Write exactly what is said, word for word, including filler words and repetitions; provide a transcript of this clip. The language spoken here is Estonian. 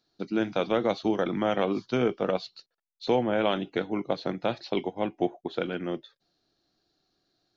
Nad lendavad väga suurel määral töö pärast, Soome elanike hulgas on tähtsal kohal puhkuselennud.